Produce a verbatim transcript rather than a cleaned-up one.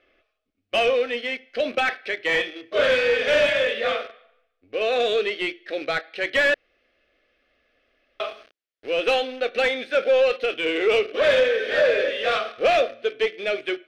Boney, ye come back again. Way, hey, yeah. Boney, ye come back again. Was on the plains of Waterloo. Way, hey, yeah. Oh, the big nose